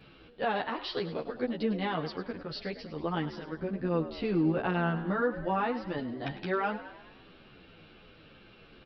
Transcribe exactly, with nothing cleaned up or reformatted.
Uh, actually, what we're going to do now is we're going to go straight to the lines, and we're going to go to uh, Merv Wiseman. You're on.